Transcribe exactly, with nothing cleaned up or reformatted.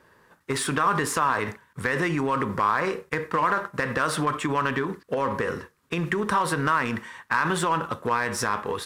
is to now decide whether you want to buy a product that does what you want to do or build. In two thousand nine, Amazon acquired Zappos.